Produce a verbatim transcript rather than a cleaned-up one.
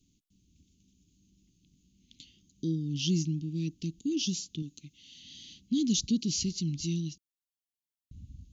О, жизнь бывает такой жестокой. Надо что-то с этим делать.